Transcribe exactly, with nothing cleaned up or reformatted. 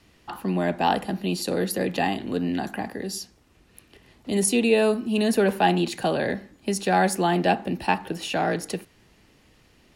from where a Bally Company stores their giant wooden nutcrackers. In the studio, he knows where to find each color, his jars lined up and packed with shards to